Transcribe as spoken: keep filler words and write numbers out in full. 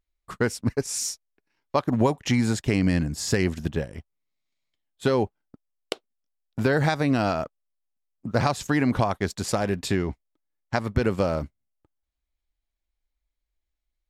Christmas. Fucking woke Jesus came in and saved the day. So they're having a, the House Freedom Caucus decided to have a bit of a